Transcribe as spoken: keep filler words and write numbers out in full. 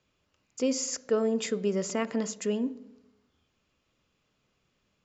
This going to be the second string?